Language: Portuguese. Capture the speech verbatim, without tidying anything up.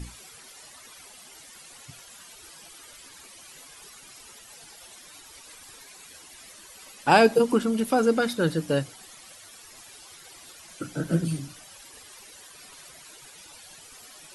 Ah, eu tenho o costume de fazer bastante até.